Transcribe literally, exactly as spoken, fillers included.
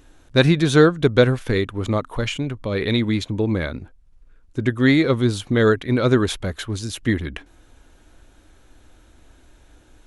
That he deserved a better fate was not questioned by any reasonable man. The degree of his merit in other respects was disputed.